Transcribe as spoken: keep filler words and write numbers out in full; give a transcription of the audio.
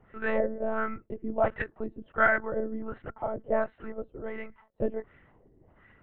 there. Um, if you liked it, please subscribe wherever you listen to podcasts. Leave us a rating. Cedric.